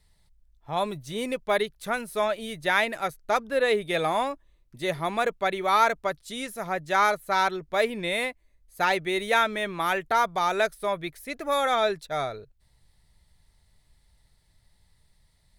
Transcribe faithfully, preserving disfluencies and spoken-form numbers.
हम जीन परीक्षणसँ ई जानि स्तब्ध रहि गेलहुँ जे हमर परिवार पच्चीस हजार साल पहिने साइबेरियामे माल्टा बालकसँ विकसित भऽ रहल छल।